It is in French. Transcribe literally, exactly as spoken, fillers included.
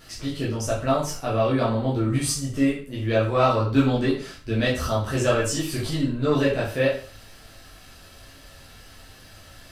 explique dans sa plainte avoir eu un moment de lucidité et lui avoir demandé de mettre un préservatif, ce qu'il n'aurait pas fait.